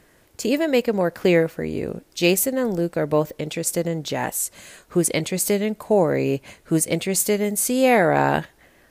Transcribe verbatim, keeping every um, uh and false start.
To even make it more clear for you, Jason and Luke are both interested in Jess, who's interested in Corey, who's interested in Sierra.